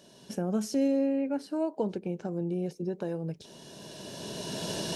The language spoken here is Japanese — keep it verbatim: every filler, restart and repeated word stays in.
ですね、私が小学校の時に多分 ディーエス 出たような気